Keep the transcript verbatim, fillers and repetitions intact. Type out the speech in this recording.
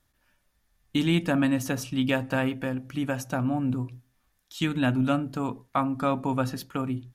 Ili tamen estas ligataj per pli vasta mondo, kiun la ludanto ankaŭ povas esplori.